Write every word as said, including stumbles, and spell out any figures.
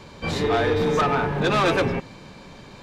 Saya sumbangan.